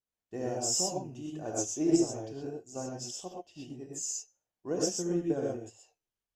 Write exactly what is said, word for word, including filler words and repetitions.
Der Song dient als B-Seite seines Top-Titelhits "Raspberry Beret".